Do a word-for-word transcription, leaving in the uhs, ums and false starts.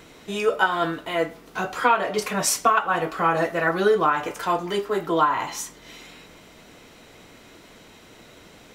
you um, a, a product, just kind of spotlight a product that I really like. It's called Liquid Glass.